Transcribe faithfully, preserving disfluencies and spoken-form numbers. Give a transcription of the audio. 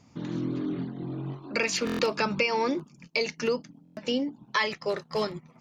Resultó campeón el Club Racing Alcorcón.